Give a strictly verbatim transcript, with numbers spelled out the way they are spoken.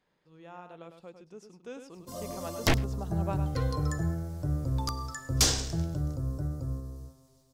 So, ja, da läuft heute das und das und hier kann man das und das machen, aber